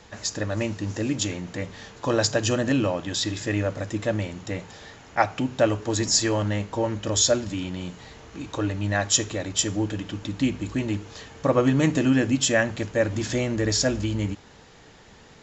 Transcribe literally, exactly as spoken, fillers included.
estremamente intelligente, con la stagione dell'odio si riferiva praticamente a tutta l'opposizione contro Salvini, con le minacce che ha ricevuto di tutti i tipi, quindi probabilmente lui la dice anche per difendere Salvini